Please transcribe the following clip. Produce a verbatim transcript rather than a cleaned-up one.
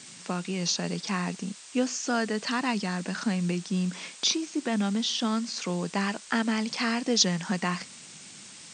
اتفاقی اشاره کردیم. یا ساده تر اگر بخوایم بگیم چیزی به نام شانس رو در عملکرد ژن‌ها دخیل